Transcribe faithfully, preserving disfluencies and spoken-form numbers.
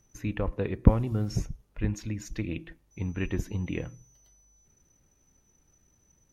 Seat of the eponymous princely state in British India.